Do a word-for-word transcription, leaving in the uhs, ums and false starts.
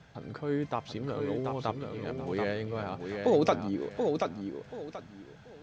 神區搭閃亮佬，搭閃亮佬會嘅應該嚇，不過好得意喎，不過好得意喎，不過好得意喎。